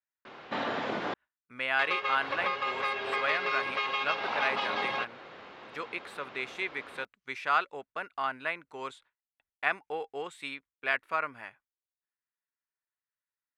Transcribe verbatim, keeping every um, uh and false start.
ਮਿਆਰੀ online course ਸਵਯੰ ਰਾਹੀਂ ਉਪਲਬਧ ਕਰਾਏ ਜਾਂਦੇ ਹਨ, ਜੋ ਇੱਕ ਸਵਦੇਸ਼ੀ ਵਿਕਸਤ ਵਿਸ਼ਾਲ open online course M O ਓ ਸੀ ਪਲੈਟਫਾਰਮ ਹੈ।